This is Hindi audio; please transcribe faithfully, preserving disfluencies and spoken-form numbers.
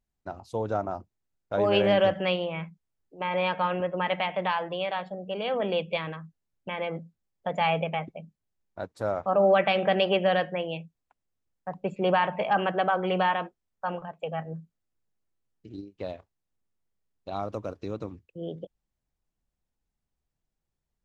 ना सो जाना, कभी कोई मेरा जरूरत इंतजार। नहीं है। मैंने अकाउंट में तुम्हारे पैसे डाल दिए हैं राशन के लिए, वो लेते आना। मैंने बचाए थे पैसे। अच्छा। और ओवर टाइम करने की जरूरत नहीं है। बस पिछली बार से अब मतलब अगली बार अब कम खर्चे करना। ठीक है, प्यार तो करती हो तुम। ठीक है।